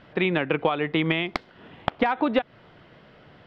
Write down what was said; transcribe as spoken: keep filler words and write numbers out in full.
बेहतरीन अटर क्वालिटी में। क्या कुछ